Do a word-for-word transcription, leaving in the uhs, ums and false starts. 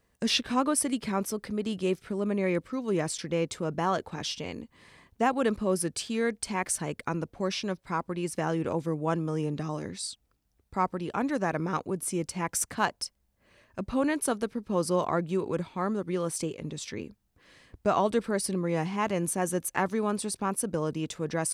A Chicago City Council committee gave preliminary approval yesterday to a ballot question that would impose a tiered tax hike on the portion of properties valued over one million dollars. Property under that amount would see a tax cut. Opponents of the proposal argue it would harm the real estate industry. But Alderperson Maria Hadden says it's everyone's responsibility to address